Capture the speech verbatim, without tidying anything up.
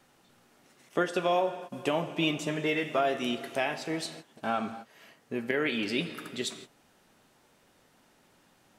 First of all, don't be intimidated by the capacitors. Um, they're very easy. Just